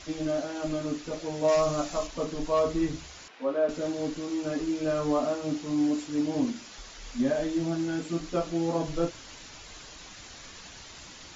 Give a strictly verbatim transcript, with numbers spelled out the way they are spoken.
الذين آمنوا اتقوا الله حق تقاته ولا تموتن إلا وأنتم مسلمون يا أيها الناس اتقوا ربكم